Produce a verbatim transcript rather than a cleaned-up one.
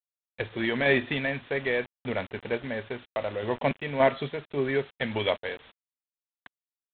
Estudió medicina en Szeged durante tres meses para luego continuar sus estudios en Budapest.